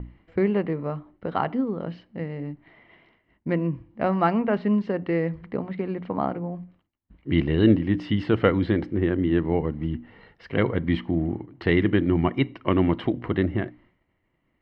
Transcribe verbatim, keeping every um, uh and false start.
følte, at det var berettiget også. Øh, men der var mange, der synes, at det, det var måske lidt for meget af det gode. Vi lavede en lille teaser før udsendelsen her, Mia, hvor vi skrev, at vi skulle tale med nummer et og nummer to på den her